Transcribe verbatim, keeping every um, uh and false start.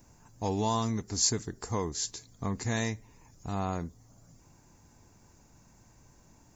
along the Pacific coast, okay? Uh,